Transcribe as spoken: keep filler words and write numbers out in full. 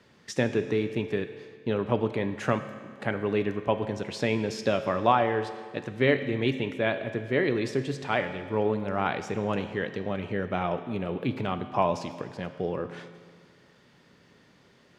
extent that they think that, you know, Republican, Trump kind of related Republicans that are saying this stuff are liars. At the very, they may think that at the very least they're just tired. They're rolling their eyes. They don't want to hear it. They want to hear about, you know, economic policy, for example, or